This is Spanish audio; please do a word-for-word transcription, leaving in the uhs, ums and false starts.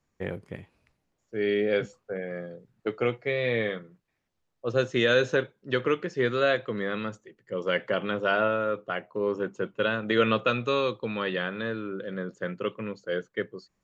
Ok. Sí, este, yo creo que, o sea, sí ha de ser, yo creo que sí es la comida más típica, o sea, carne asada, tacos, etcétera. Digo, no tanto como allá en el, en el centro con ustedes, que pues